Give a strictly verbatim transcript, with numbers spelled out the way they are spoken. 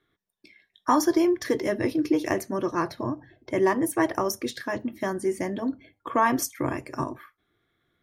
Außerdem tritt er wöchentlich als Moderator der landesweit ausgestrahlten Fernsehsendung "Crime Strike" auf.